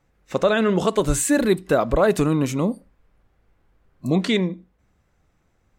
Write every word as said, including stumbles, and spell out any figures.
فطلع انه المخطط السري بتاع برايتون انه شنو ممكن